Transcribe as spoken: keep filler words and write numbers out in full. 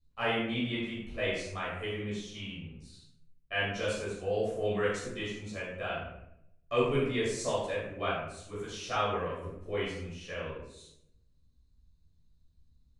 I immediately placed my heavy machines, and just as all former expeditions had done, opened the assault at once with a shower of the poison shells.